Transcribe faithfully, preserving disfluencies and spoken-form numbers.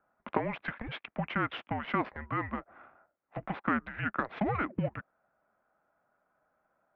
Потому что технически получается, что сейчас Nintendo выпускает две консоли, обе